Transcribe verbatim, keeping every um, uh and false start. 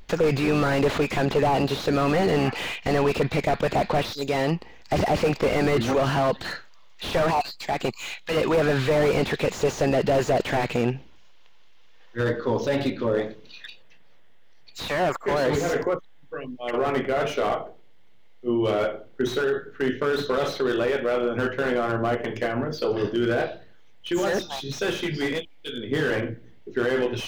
Do you mind if we come to that in just a moment, and, and then we can pick up with that question again? I, th I think the image will help show how it's tracking, but it, we have a very intricate system that does that tracking. Very cool. Thank you, Corey. Sure, of course. Okay, so we had a question from uh, Ronnie Gottschalk, who uh, prefer, prefers for us to relay it rather than her turning on her mic and camera, so we'll do that. She wants. Sure. She says she'd be interested in hearing if you're able to